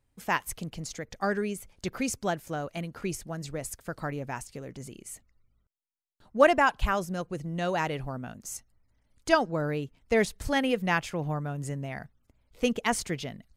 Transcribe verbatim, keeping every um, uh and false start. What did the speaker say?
Fats can constrict arteries, decrease blood flow, and increase one's risk for cardiovascular disease. What about cow's milk with no added hormones? Don't worry, there's plenty of natural hormones in there. Think estrogen,